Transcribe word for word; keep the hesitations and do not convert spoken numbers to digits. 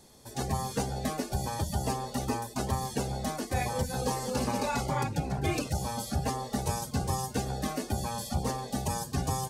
Back with another beat.